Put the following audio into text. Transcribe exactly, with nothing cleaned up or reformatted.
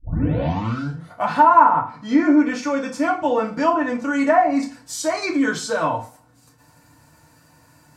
Aha! You who destroy the temple and build it in three days, save yourself.